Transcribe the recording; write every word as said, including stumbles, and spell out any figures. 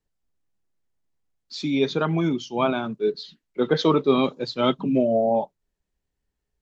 Sí, eso era muy usual antes. Creo que sobre todo eso era como